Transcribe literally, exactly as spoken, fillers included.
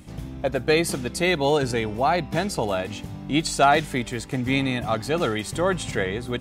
At the base of the table is a wide pencil edge. Each side features convenient auxiliary storage trays, which